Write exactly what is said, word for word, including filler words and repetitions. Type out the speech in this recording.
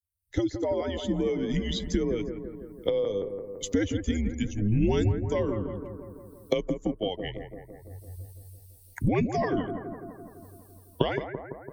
Coach Stahl, I used to love it. He used to tell us, uh, special teams is one third of the football game. One third, right?